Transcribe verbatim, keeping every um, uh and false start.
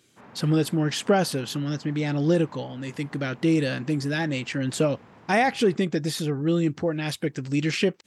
someone that's more expressive, someone that's maybe analytical, and they think about data and things of that nature. And so I actually think that this is a really important aspect of leadership